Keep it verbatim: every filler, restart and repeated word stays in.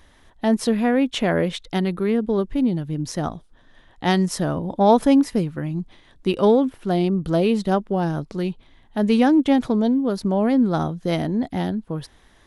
and Sir Harry cherished an agreeable opinion of himself, and so, all things favouring, the old flame blazed up wildly, and the young gentleman was more in love then and for